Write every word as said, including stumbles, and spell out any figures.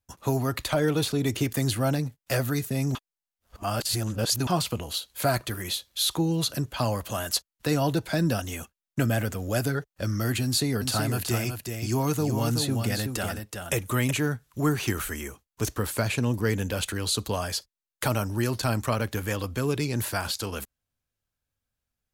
who work tirelessly to keep things running, everything. The hospitals, factories, schools, and power plants, they all depend on you. No matter the weather, emergency, or time of day, you're the ones who get it done. At Grainger, we're here for you with professional-grade industrial supplies. Count on real-time product availability and fast delivery.